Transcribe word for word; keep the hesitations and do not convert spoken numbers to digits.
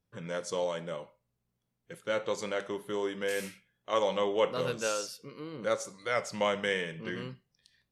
and that's all I know. If that doesn't echo Philly, man, I don't know what Nothing does. does. That's that's my man, dude. Mm-hmm.